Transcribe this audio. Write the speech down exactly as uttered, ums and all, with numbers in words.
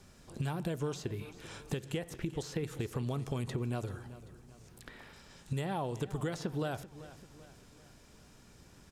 not diversity, that gets people safely from one point to another. Now, the progressive left